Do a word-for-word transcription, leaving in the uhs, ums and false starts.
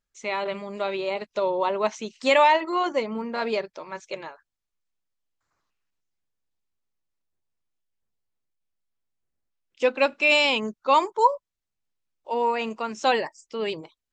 sea de mundo abierto o algo así. Quiero algo de mundo abierto, más que nada. Yo creo que en compu o en consolas, tú dime.